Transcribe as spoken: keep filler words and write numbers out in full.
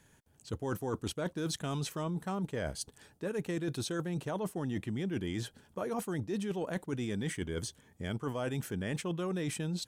Support for Perspectives comes from Comcast, dedicated to serving California communities by offering digital equity initiatives and providing financial donations